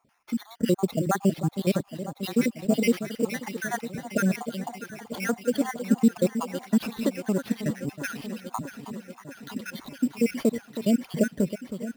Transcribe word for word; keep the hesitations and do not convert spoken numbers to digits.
그리고 전반의 전체에